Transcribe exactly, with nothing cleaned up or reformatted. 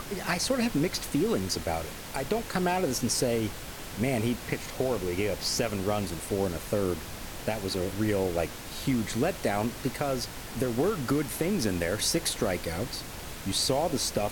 I sort of have mixed feelings about it. I don't come out of this and say, man, he pitched horribly. He gave up seven runs and four and a third. That was a real, like, huge letdown, because there were good things in there. Six strikeouts. You saw the stuff